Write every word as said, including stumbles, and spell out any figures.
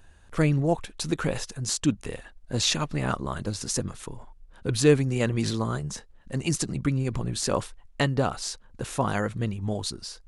Crane walked to the crest and stood there, as sharply outlined as the semaphore, observing the enemy's lines, and instantly bringing upon himself and us the fire of many Mausers.